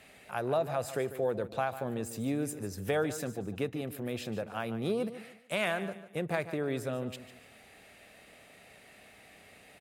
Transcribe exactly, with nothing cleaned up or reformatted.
I love how straightforward their platform is to use. It is very simple to get the information that I need, and Impact Theory Zone